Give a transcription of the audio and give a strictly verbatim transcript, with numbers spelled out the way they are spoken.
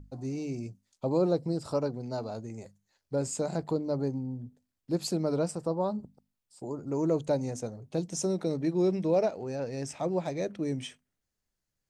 دي هبقول لك مين اتخرج منها بعدين يعني. بس احنا كنا بن لبس المدرسة طبعا في أول- الأولى وتانية ثانوي. تالتة ثانوي كانوا بيجوا يمضوا ورق ويسحبوا حاجات ويمشوا.